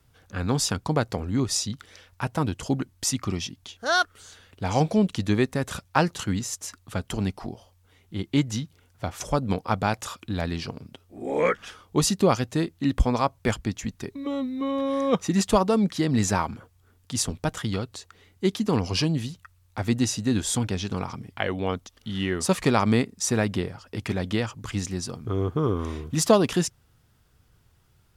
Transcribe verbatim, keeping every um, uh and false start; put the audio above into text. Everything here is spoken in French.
un ancien combattant lui aussi, atteint de troubles psychologiques. La rencontre qui devait être altruiste va tourner court, et Eddie va froidement abattre la légende. What? Aussitôt arrêté, il prendra perpétuité. Maman. C'est l'histoire d'hommes qui aiment les armes, qui sont patriotes et qui, dans leur jeune vie, avaient décidé de s'engager dans l'armée. I want you. Sauf que l'armée, c'est la guerre, et que la guerre brise les hommes. Uh-huh. L'histoire de Chris